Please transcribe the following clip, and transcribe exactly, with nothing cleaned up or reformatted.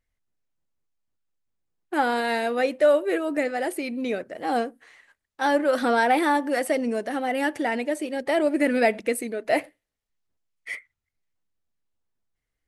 हाँ वही तो, फिर वो घर वाला सीन नहीं होता ना। और हमारे यहाँ ऐसा नहीं होता, हमारे यहाँ खिलाने का सीन होता है और वो भी घर में बैठ के सीन होता है।